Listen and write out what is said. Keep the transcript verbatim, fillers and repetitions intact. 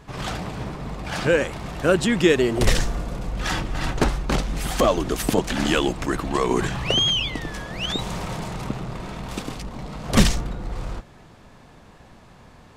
Hey, how'd you get in here? Followed the fucking yellow brick road.